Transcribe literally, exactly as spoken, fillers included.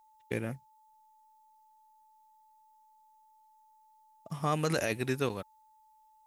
फिर हाँ मतलब एग्री तो होगा।